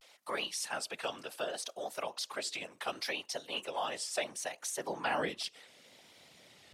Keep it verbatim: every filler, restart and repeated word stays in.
Greece has become the first Orthodox Christian country to legalize same-sex civil marriage.